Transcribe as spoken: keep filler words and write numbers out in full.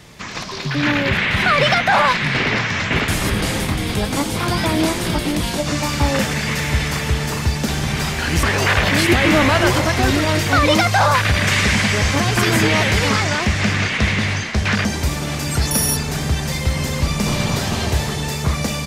ありがとう。よかったら弾薬補充してください。機体はまだ戦う。ありがとう。回収しよう。意味ないわ。